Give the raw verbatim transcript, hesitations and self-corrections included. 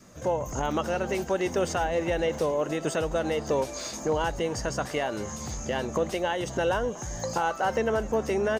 po, uh, makarating po dito sa area na ito or dito sa lugar na ito yung ating sasakyan. Yan, konting ayos na lang. At atin naman po tingnan